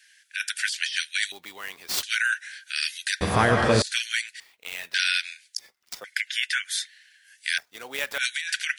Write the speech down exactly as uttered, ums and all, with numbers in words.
at the Christmas show. Wade will be wearing his sweater. Uh, we'll get the fireplace going, and um, taquitos. Yeah, you know, we had to we had to put a